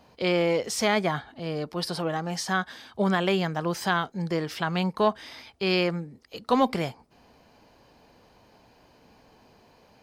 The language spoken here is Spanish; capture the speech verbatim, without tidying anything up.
eh, se haya eh, puesto sobre la mesa una ley andaluza del flamenco. Eh, ¿Cómo cree